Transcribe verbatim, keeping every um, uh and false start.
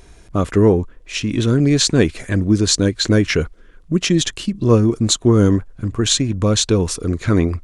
After all, she is only a snake, and with a snake's nature, which is to keep low and squirm and proceed by stealth and cunning.